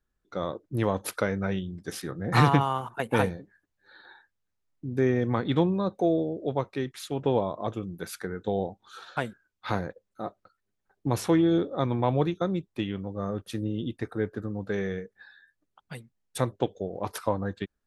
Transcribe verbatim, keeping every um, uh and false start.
かには使えないんですよね。ああ、はいはい。ええ。で、まあ、いろんな、こう、お化けエピソードはあるんですけれど、はい。はい。あ、まあ、そういう、あの、守り神っていうのがうちにいてくれてるので、はい。ちゃんとこう、扱わないと